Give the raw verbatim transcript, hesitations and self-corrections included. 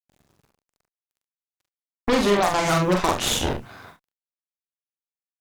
我也觉得老南洋鱼好吃。